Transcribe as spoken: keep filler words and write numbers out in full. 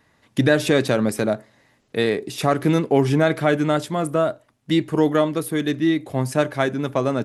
Gider şey açar mesela. E, şarkının orijinal kaydını açmaz da bir programda söylediği konser kaydını falan